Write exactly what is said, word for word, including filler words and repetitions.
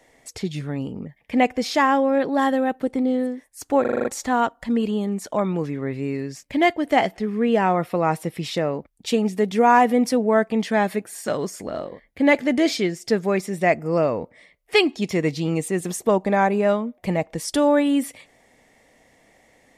to dream. Connect the shower, lather up with the news, sports talk, comedians, or movie reviews. Connect with that three-hour philosophy show. Change the drive into work and traffic so slow. Connect the dishes to voices that glow. Thank you to the geniuses of spoken audio. Connect the stories.